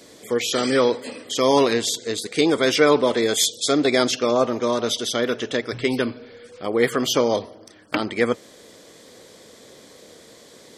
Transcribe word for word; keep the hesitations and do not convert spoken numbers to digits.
First Samuel, Saul is, is the king of Israel, but he has sinned against God, and God has decided to take the kingdom away from Saul and to give it